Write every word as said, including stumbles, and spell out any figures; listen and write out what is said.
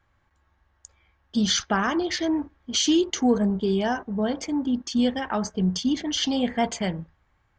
Die spanischen Skitourengeher wollten die Tiere aus dem tiefen Schnee retten.